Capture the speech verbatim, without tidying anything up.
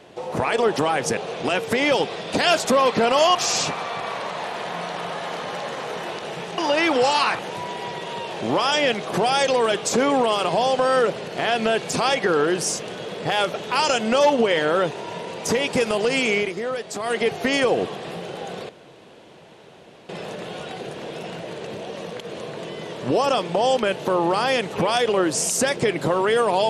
Kreidler drives it. Left field. Castro can Lee Watt. Ryan Kreidler, a two-run homer, and the Tigers have, out of nowhere, taken the lead here at Target Field. What a moment for Ryan Kreidler's second career home.